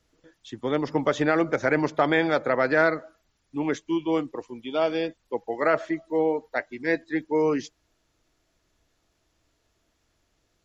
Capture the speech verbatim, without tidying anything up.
se podemos compaxinalo, empezaremos tamén a traballar nun estudo en profundidade topográfico, taquimétrico,